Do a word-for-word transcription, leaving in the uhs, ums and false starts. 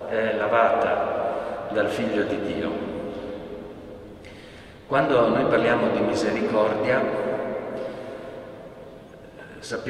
è lavata dal Figlio di Dio. Quando noi parliamo di misericordia, sappiamo